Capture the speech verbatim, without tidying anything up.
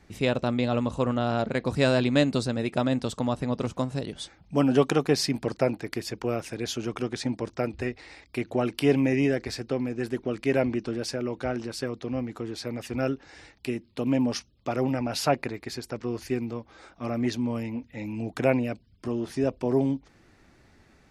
iniciar también a lo mejor una recogida de alimentos, de medicamentos, como hacen otros concellos? Bueno, yo creo que es importante que se pueda hacer eso. Yo creo que es importante que cualquier medida que se tome desde cualquier ámbito, ya sea local, ya sea autonómico, ya sea nacional, que tomemos para una masacre que se está produciendo ahora mismo en, en Ucrania, producida por un